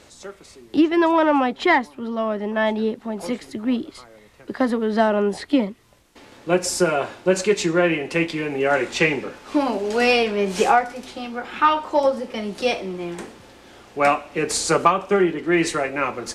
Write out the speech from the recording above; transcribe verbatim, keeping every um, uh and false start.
Even the one on my chest was lower than ninety-eight point six degrees because it was out on the skin. Let's, uh, let's get you ready and take you in the Arctic chamber. Oh, wait a minute. The Arctic chamber? How cold is it going to get in there? Well, it's about thirty degrees right now, but it's